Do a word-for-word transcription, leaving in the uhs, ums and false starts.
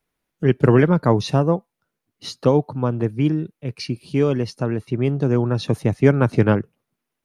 El problema causado, Stoke Mandeville exigió el establecimiento de una asociación nacional.